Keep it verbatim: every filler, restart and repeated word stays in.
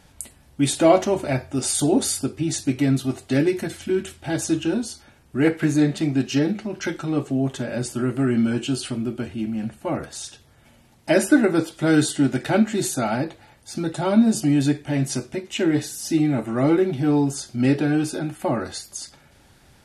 We start off at the source. The piece begins with delicate flute passages representing the gentle trickle of water as the river emerges from the Bohemian forest. As the river flows through the countryside, Smetana's music paints a picturesque scene of rolling hills, meadows and forests.